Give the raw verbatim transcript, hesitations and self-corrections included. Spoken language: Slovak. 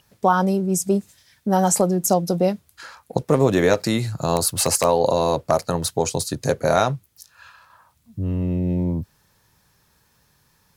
plány, výzvy na nasledujúce obdobie? Od prvého deviateho som sa stal partnerom spoločnosti té pé á.